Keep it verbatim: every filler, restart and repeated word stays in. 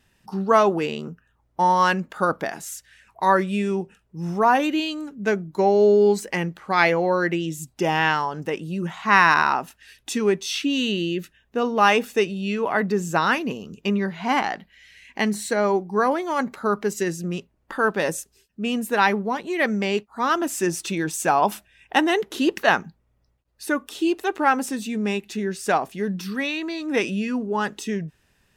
growing on purpose? Are you writing the goals and priorities down that you have to achieve the life that you are designing in your head? And so growing on purpose is me- purpose means that I want you to make promises to yourself and then keep them. So keep the promises you make to yourself. You're dreaming that you want to